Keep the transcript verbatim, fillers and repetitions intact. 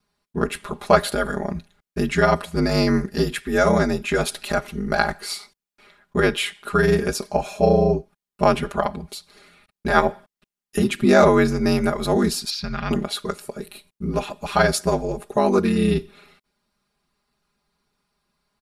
which perplexed everyone. They dropped the name H B O and they just kept Max, which creates a whole bunch of problems. Now, H B O is the name that was always synonymous with like the highest level of quality,